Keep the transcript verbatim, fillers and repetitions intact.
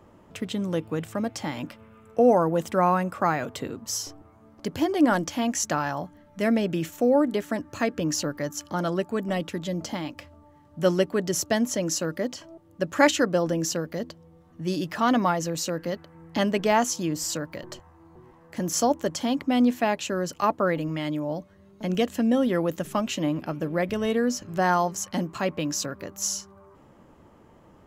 nitrogen liquid from a tank or withdrawing cryotubes. Depending on tank style, there may be four different piping circuits on a liquid nitrogen tank: the liquid dispensing circuit, the pressure building circuit, the economizer circuit, and the gas use circuit. Consult the tank manufacturer's operating manual and get familiar with the functioning of the regulators, valves, and piping circuits.